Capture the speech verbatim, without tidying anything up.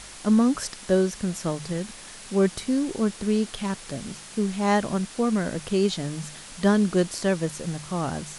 Amongst those consulted were two or three captains who had on former occasions done good service in the cause.